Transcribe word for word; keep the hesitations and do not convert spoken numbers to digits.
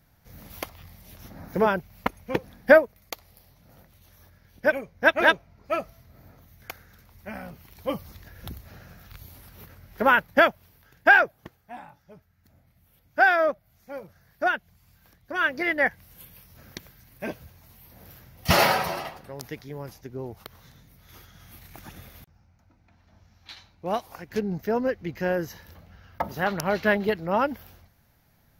Come on. Help! Help! Help! Help! Come on! Help! Help! Help! Come on! Come on! Get in there! I don't think he wants to go. Well, I couldn't film it because I was having a hard time getting on.